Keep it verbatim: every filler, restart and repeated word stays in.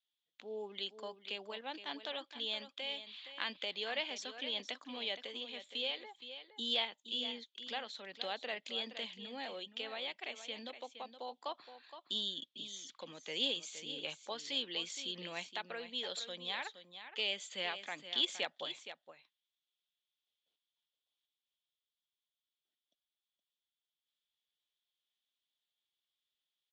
público, que vuelvan tanto los clientes anteriores, esos clientes como ya te dije fieles, y, a, y claro, sobre todo atraer clientes nuevos y que vaya creciendo poco a poco y, y como te dije, y si es posible y si no está prohibido soñar, que sea franquicia pues.